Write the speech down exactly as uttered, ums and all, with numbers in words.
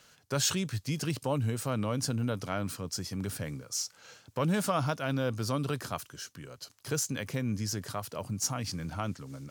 Das schrieb Dietrich Bonhoeffer neunzehnhundertdreiundvierzig im Gefängnis. Bonhoeffer hat eine besondere Kraft gespürt. Christen erkennen diese Kraft auch in Zeichen, in Handlungen.